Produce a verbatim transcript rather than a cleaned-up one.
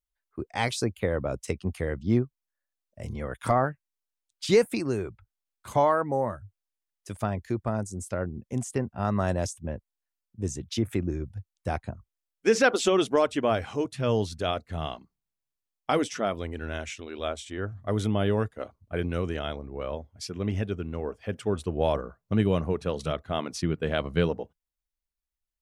who actually care about taking care of you and your car. Jiffy Lube, car more. To find coupons and start an instant online estimate, visit jiffy lube dot com. This episode is brought to you by Hotels dot com. I was traveling internationally last year. I was in Mallorca. I didn't know the island well. I said, let me head to the north, head towards the water. Let me go on Hotels dot com and see what they have available.